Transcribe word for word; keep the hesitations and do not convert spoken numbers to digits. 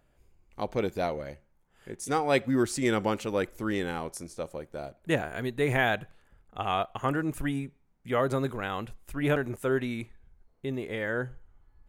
I'll put it that way. It's not like we were seeing a bunch of like three and outs and stuff like that. Yeah, I mean, they had uh, one hundred three yards on the ground, three hundred thirty in the air,